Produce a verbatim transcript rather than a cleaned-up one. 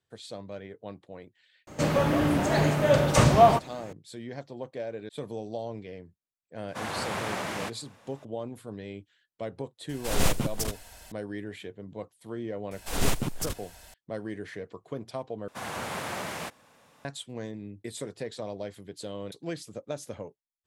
for somebody at one point. Time. So you have to look at it as sort of a long game. Uh, and say, hey, you know, this is book one for me. By book two, I want to double my readership. In book three, I want to triple my readership or quintuple my. That's when it sort of takes on a life of its own. At least that's the hope.